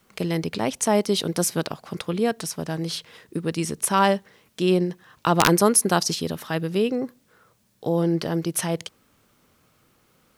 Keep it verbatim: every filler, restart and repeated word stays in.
Gelände gleichzeitig und das wird auch kontrolliert, dass wir da nicht über diese Zahl gehen. Aber ansonsten darf sich jeder frei bewegen und ähm, die Zeit